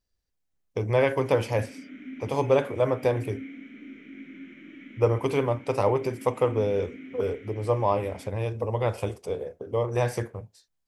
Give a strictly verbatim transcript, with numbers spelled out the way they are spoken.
في دماغك وانت مش حاسس. انت تاخد بالك لما بتعمل كده. ده من كتر ما انت اتعودت تفكر ب... ب... بنظام معين، عشان هي البرمجه هتخليك ت... اللي هو ليها سيكونس.